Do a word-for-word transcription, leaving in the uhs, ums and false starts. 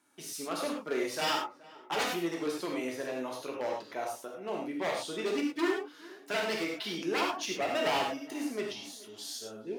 sorpresa alla fine di questo mese nel nostro podcast. Non vi posso dire di più, tranne che Killa ci parlerà di Trismegistus, di